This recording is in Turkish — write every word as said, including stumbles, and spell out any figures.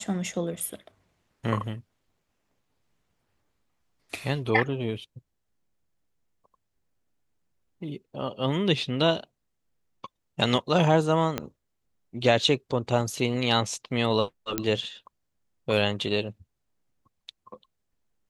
olmuş olursun. Hı hı. Yani doğru diyorsun. İyi, a- Onun dışında ya notlar her zaman gerçek potansiyelini yansıtmıyor olabilir öğrencilerin.